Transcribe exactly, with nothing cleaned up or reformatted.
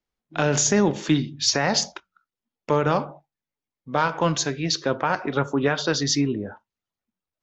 El seu fill Cest, però, va aconseguir escapar i refugiar-se a Sicília.